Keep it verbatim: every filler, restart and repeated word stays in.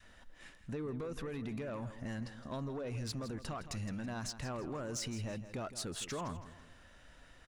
They were both ready to go, and on the way his mother talked to him and asked how it was he had got so strong.